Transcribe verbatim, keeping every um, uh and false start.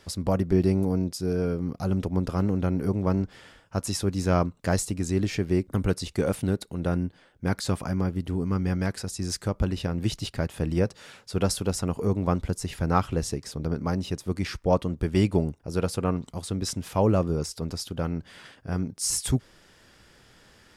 aus dem Bodybuilding und äh, allem drum und dran und dann irgendwann hat sich so dieser geistige, seelische Weg dann plötzlich geöffnet und dann merkst du auf einmal, wie du immer mehr merkst, dass dieses Körperliche an Wichtigkeit verliert, sodass du das dann auch irgendwann plötzlich vernachlässigst. Und damit meine ich jetzt wirklich Sport und Bewegung. Also, dass du dann auch so ein bisschen fauler wirst und dass du dann ähm, zu